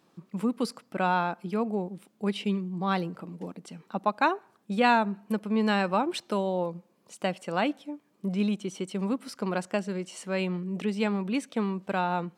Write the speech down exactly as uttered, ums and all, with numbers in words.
выпуск про йогу в очень маленьком городе. А пока я напоминаю вам, что ставьте лайки, делитесь этим выпуском, рассказывайте своим друзьям и близким про